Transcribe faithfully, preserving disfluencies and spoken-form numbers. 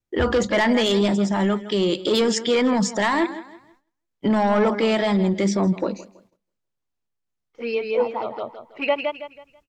lo que esperan de ellas, o sea, lo que ellos quieren mostrar, no lo que realmente son, pues. Sí, exacto. Fíjate